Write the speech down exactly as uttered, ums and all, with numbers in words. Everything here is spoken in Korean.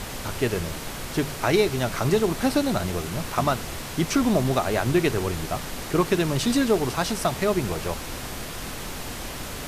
받게 되는, 즉 아예 그냥 강제적으로 폐쇄는 아니거든요. 다만 입출금 업무가 아예 안 되게 돼버립니다. 그렇게 되면 실질적으로 사실상 폐업인 거죠.